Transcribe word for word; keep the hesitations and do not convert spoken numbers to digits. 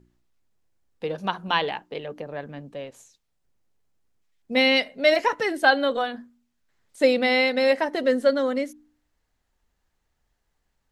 pero es más mala de lo que realmente es. Me, me dejas pensando con... Sí, me, me dejaste pensando con eso.